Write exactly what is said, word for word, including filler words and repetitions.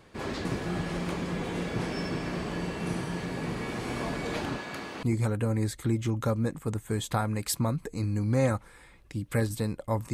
New Caledonia's collegial government for the first time next month in Noumea. The president of the